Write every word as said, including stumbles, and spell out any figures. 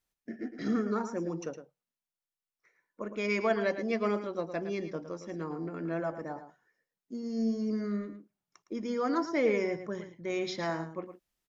no hace mucho. Porque, bueno, la tenía con otro tratamiento, entonces no, no, no la operaba. Y, y digo, no sé después de ella, porque